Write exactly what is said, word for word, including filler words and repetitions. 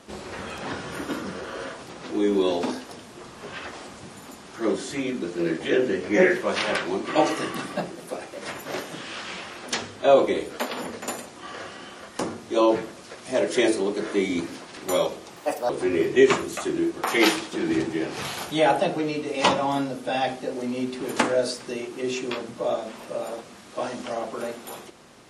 we will proceed with an agenda here if I have one. Okay. Y'all had a chance to look at the, well, was any additions to the, or changes to the agenda? Yeah, I think we need to add on the fact that we need to address the issue of uh, uh, buying property.